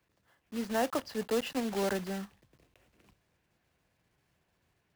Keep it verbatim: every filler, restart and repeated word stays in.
незнайка в цветочном городе